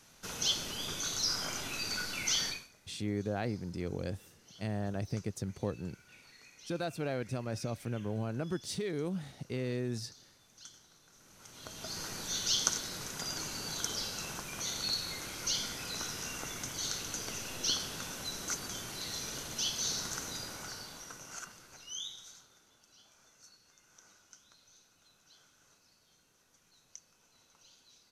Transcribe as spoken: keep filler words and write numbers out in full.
issue that I even deal with, and I think it's important. So that's what I would tell myself for number one. Number two is